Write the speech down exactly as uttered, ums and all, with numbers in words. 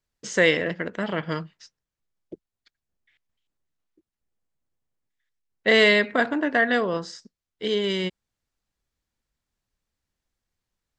Sí, despertar rojo. Eh, puedes contactarle vos.